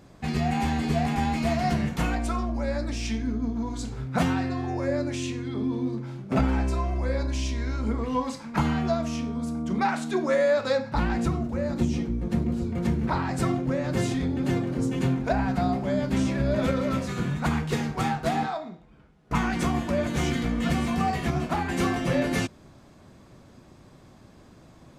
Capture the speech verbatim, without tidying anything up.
Yeah, yeah, yeah. I don't wear the shoes. I don't wear the shoes. I don't wear the shoes. I love shoes too much to wear them. I don't wear the shoes. I don't wear the shoes. I don't wear the shoes. I can't wear them. I don't wear the shoes. I don't wear the shoes.